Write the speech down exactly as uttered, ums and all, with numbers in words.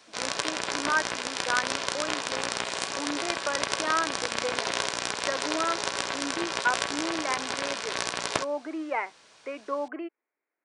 जेह्के हिमाचली गाने होई गे उं'दे पर ध्यान दिंदे न। सगुआं इं'दी अपनी लैंग्वेज डोगरी ऐ ते डोगरी